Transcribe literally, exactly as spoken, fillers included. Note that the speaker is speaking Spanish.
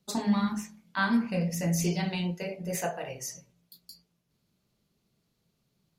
son más, Ángel sencillamente desaparece.